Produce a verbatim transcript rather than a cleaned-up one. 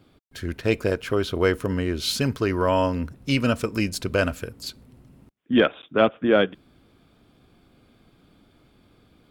To take that choice away from me is simply wrong, even if it leads to benefits. Yes, that's the idea.